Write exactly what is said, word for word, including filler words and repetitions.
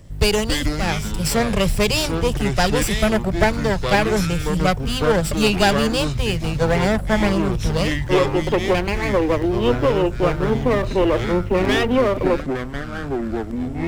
peronistas que son referentes, que tal vez están ocupando cargos legislativos, y el gabinete del gobernador Juan Manuel Urtubey. Lo que reclamaban el gabinete de que a muchos de los funcionarios